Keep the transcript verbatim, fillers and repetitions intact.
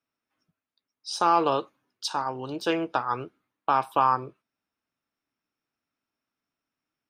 沙律，茶碗蒸蛋，白飯